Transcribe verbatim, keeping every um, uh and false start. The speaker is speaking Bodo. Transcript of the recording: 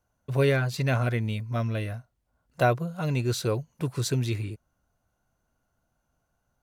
भया जिनाहारिनि मामलाया दाबो आंनि गोसोआव दुखु सोमजिहोयो।